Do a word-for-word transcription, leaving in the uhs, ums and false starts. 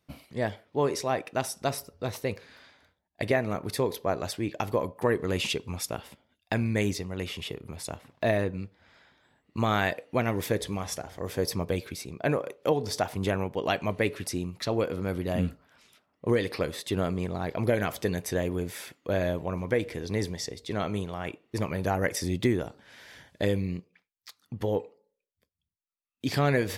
Yeah, well, it's like, that's that's that's the thing. Again, like we talked about last week, I've got a great relationship with my staff. Amazing relationship with my staff. Um, my when I refer to my staff, I refer to my bakery team. And all the staff in general, but like my bakery team, because I work with them every day, mm. are really close, do you know what I mean? Like, I'm going out for dinner today with uh, one of my bakers and his missus, do you know what I mean? Like, there's not many directors who do that. Um, but you kind of,